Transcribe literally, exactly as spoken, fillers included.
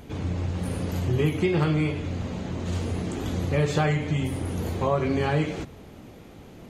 लेकिन हमें S I T और न्यायिक